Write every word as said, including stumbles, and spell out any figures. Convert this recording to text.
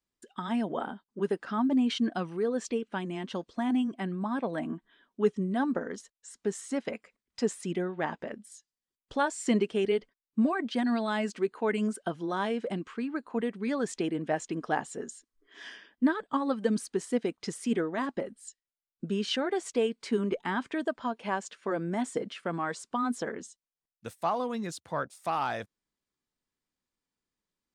Iowa with a combination of real estate financial planning and modeling with numbers specific to Cedar Rapids. Plus syndicated more generalized recordings of live and pre-recorded real estate investing classes, not all of them specific to Cedar Rapids. Be sure to stay tuned after the podcast for a message from our sponsors. The following is part five